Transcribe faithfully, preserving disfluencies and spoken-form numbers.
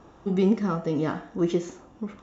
bin kind of thing ya which is